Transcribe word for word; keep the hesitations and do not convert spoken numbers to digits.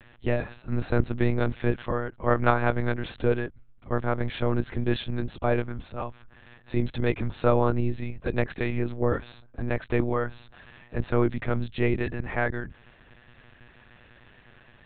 Yes, in the sense of being unfit for it, or of not having understood it, or of having shown his condition in spite of himself, seems to make him so uneasy that next day he is worse, and next day worse, and so he becomes jaded and haggard.